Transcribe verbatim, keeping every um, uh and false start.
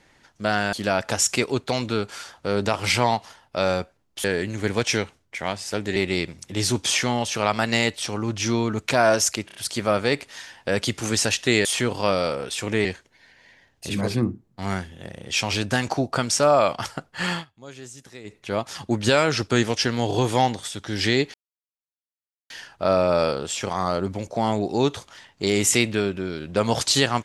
Ben, qu'il a casqué autant de euh, d'argent euh, c'est une nouvelle voiture. Tu vois, c'est ça, les, les, les options sur la manette, sur l'audio, le casque et tout ce qui va avec, euh, qui pouvaient s'acheter sur, euh, sur les. Si je vois. J'imagine. Ouais, et changer d'un coup comme ça, moi j'hésiterais, tu vois. Ou bien je peux éventuellement revendre ce que j'ai euh, sur un- le Bon Coin ou autre et essayer de, de- d'amortir un